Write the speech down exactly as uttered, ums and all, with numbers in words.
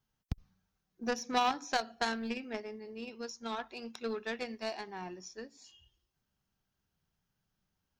The small subfamily Melininae was not included in their analysis.